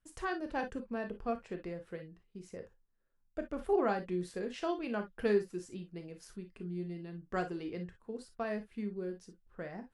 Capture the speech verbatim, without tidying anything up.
"It's time that I took my departure, dear friend," he said. "But before I do so, shall we not close this evening of sweet communion and brotherly intercourse by a few words of prayer?"